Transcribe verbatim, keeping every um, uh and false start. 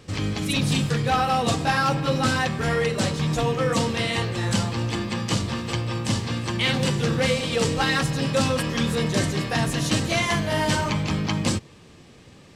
Seems she forgot all about the library like she told her old man now. And with the radio blasting goes cruising just as fast as she can now.